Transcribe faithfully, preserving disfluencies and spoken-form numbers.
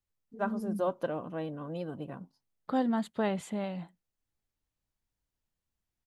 Bajos es otro Reino Unido, digamos. ¿Cuál más puede ser?